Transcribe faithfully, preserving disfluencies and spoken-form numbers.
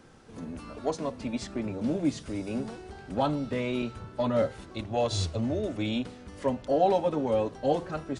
It was not T V screening, a movie screening, One Day on Earth. It was a movie from all over the world, all countries